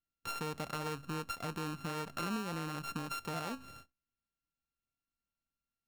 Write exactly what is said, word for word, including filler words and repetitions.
so that our groups are being heard on the international scale.